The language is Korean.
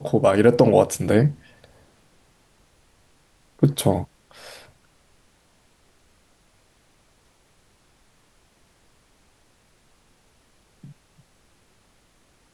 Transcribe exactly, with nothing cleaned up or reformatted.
막 이랬던 것 같은데. 그쵸?